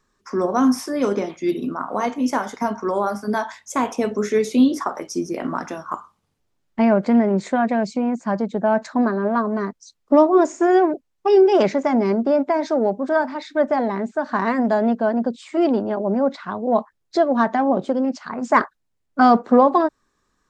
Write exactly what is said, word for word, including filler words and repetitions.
普罗旺斯有点距离嘛，我还挺想去看普罗旺斯。那夏天不是薰衣草的季节嘛，正好。哎呦，真的，你说到这个薰衣草，就觉得充满了浪漫。普罗旺斯它应该也是在南边，但是我不知道它是不是在蓝色海岸的那个那个区域里面，我没有查过。这个话，待会儿我去给你查一下。呃，普罗旺